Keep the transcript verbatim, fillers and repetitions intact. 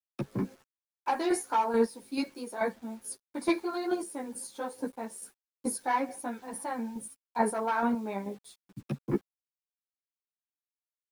Other scholars refute these arguments, particularly since Josephus describes some ascends as allowing marriage.